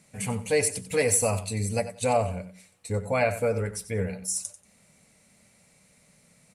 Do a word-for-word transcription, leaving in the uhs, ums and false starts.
from place to place after his lecture to acquire further experience.